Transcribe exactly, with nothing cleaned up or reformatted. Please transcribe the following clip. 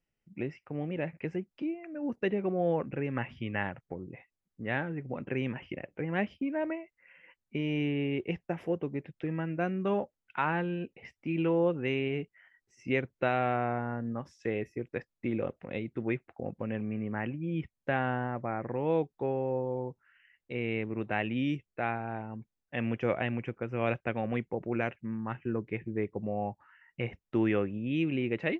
Le decís como, mira, es que sé que me gustaría como reimaginar, ponle. ¿Ya? Así como reimaginar. Reimagíname eh, esta foto que te estoy mandando al estilo de cierta, no sé, cierto estilo. Ahí tú puedes como poner minimalista, barroco, eh, brutalista. En muchos, hay muchos casos ahora está como muy popular más lo que es de como estudio Ghibli, ¿cachai?